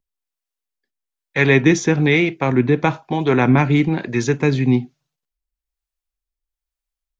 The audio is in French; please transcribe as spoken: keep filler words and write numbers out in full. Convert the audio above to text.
Elle est décernée par le département de la Marine des États-Unis.